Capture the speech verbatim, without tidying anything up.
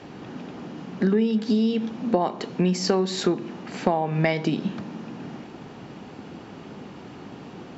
Luigi bought Miso Soup For Madie